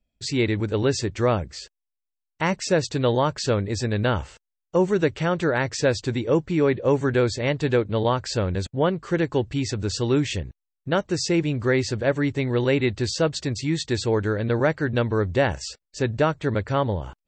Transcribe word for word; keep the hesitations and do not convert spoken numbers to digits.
associated with illicit drugs. Access to naloxone isn't enough. Over-the-counter access to the opioid overdose antidote naloxone is one critical piece of the solution, not the saving grace of everything related to substance use disorder and the record number of deaths, said Doctor McCamala.